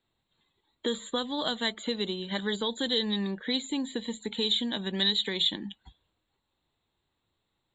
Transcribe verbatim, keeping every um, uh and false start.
This level of activity had resulted in an increasing sophistication of administration.